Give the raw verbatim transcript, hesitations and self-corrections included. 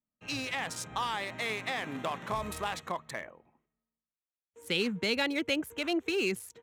E S I A N dot com slash cocktail. Save big on your Thanksgiving feast,